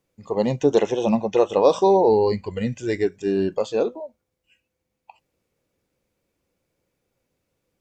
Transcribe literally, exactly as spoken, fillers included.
¿Inconveniente te refieres a no encontrar trabajo o inconveniente de que te pase algo?